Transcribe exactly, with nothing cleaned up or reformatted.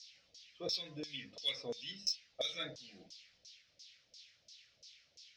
soixante-deux mille trois cent dix Azincourt